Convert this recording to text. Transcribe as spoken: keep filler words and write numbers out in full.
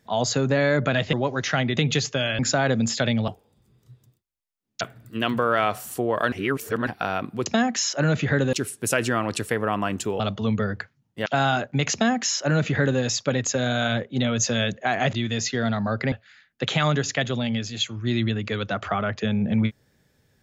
also there. But I think what we're trying to think, just the side, I've been studying a lot. Number uh, four here, um, with Max. I don't know if you heard of this. Besides your own, what's your favorite online tool? Out of Bloomberg. Yeah. Uh, Mixmax. I don't know if you heard of this, but it's a, you know, it's a, I, I do this here on our marketing. The calendar scheduling is just really, really good with that product. And, and we